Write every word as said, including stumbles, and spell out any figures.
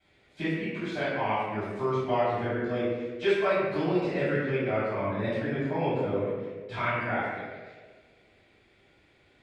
fifty percent off your first box of EveryPlate just by going to every plate dot com and entering the promo code TIMECRAFTING.